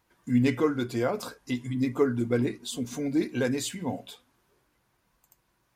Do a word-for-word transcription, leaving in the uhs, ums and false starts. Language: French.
Une école de théâtre et une école de ballet sont fondées l'année suivante.